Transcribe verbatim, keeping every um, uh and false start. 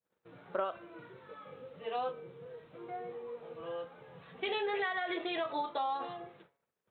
Pro. Zero. Sino nang lalalisay ng kuto?